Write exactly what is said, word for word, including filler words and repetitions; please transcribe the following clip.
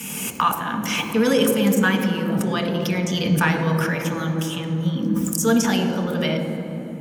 Awesome. It really expands my view of what a guaranteed and viable curriculum can mean. So let me tell you a little bit